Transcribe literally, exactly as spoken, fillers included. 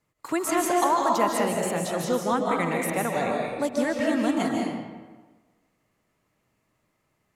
Quince has all the jet-setting essentials you'll want for your next getaway, like European linen.